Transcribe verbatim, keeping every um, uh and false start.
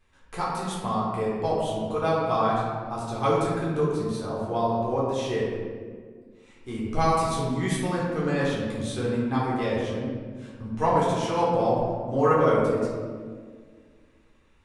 Captain Smart gave Bob some good advice as to how to conduct himself while aboard the ship. He imparted some useful information concerning navigation and promised to show Bob more about it.